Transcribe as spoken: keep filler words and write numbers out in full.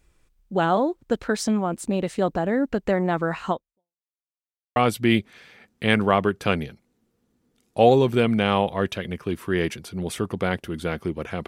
well. The person wants me to feel better, but they're never helpful. Crosby and Robert Tonyan. All of them now are technically free agents, and we'll circle back to exactly what happened